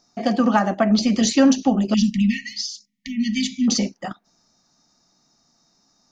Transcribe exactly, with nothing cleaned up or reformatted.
atorgada per institucions públiques o privades pel mateix concepte.